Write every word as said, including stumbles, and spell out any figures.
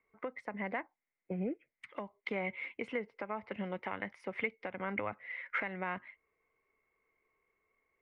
brukssamhälle. Mm. Och eh, i slutet av artonhundratalet så flyttade man då själva